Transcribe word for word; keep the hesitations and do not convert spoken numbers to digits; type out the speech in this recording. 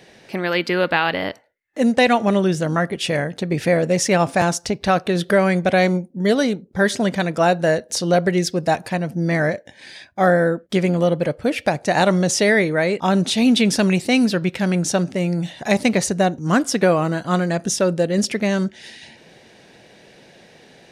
can really do about it. And they don't want to lose their market share, to be fair. They see how fast TikTok is growing, but I'm really personally kind of glad that celebrities with that kind of merit are giving a little bit of pushback to Adam Mosseri, right? On changing so many things or becoming something. I think I said that months ago on a, on an episode that Instagram